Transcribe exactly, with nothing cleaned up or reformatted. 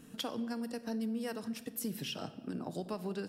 Der Umgang mit der Pandemie ja doch ein spezifischer. In Europa wurde